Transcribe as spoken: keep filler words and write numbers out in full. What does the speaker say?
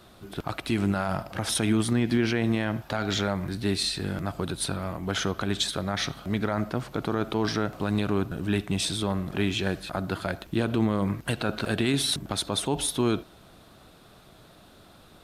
Активно профсоюзные движения. Также здесь находится большое количество наших мигрантов, которые тоже планируют в летний сезон приезжать, отдыхать. Я думаю, этот рейс поспособствует